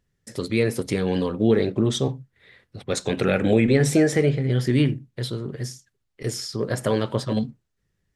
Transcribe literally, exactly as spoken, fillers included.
estos bien, estos tienen una holgura incluso, los puedes controlar muy bien sin ser ingeniero civil. Eso es, es hasta una cosa.